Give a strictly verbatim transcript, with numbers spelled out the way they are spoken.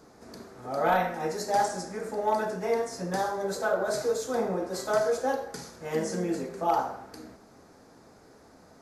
All right, I just asked this beautiful woman to dance, and now we're going to start West Coast Swing with the starter step and some music. Five.